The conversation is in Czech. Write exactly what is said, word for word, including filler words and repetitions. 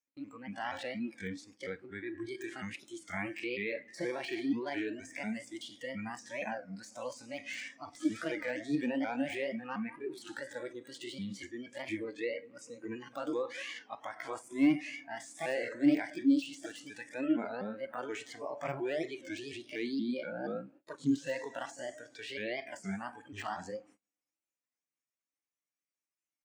komentáře, kterým jsem chtěl jakoby vybudit ty fanoušky té stránky, co je vaše výmluva, že dneska nesvědčíte na nástroje a dostalo se mi několik lidí vynadáno, že nemám jakoby úctu ke zdravotně postižením, což by mě teda život, že vlastně jako nenapadlo a pak vlastně jste jakoby nejaktivnější stočný, tak ten vypadlo, že třeba opravuje lidi, kteří říkají, potím se jako prase, protože prase nemá potní žlázy.